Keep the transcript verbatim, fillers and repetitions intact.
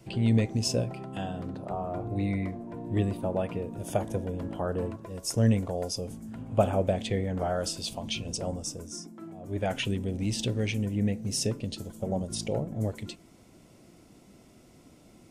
Can You Make Me Sick? And uh, we really felt like it effectively imparted its learning goals of about how bacteria and viruses function as illnesses. Uh, we've actually released a version of You Make Me Sick into the Filament store, and we're continuing.